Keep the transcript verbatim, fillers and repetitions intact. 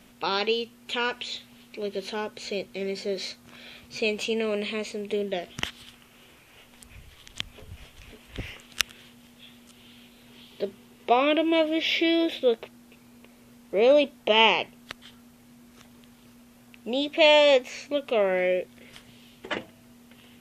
body tops, like the top, and it says Santino, and it has him doing that. The bottom of his shoes look really bad. Knee pads look alright.